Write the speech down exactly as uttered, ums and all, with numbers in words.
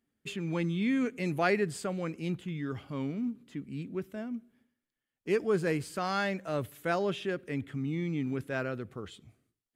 When you invited someone into your home to eat with them, it was a sign of fellowship and communion with that other person.